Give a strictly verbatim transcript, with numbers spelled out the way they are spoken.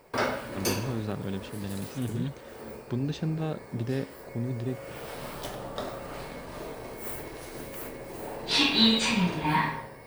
O yüzden öyle bir şey denemek istedim. Hı hı. Bunun dışında bir de konuyu direkt 십이 층입니다.